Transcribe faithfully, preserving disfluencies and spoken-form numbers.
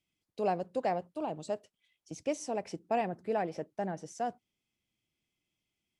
tulevad tugevad tulemused, siis kes oleksid paremad külalised tänases saates?